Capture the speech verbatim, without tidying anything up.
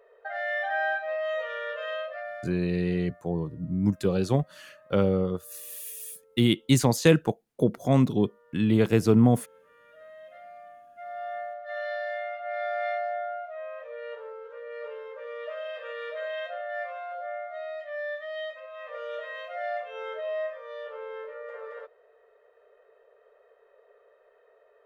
C'est pour moult raisons, euh, est essentiel pour comprendre les raisonnements.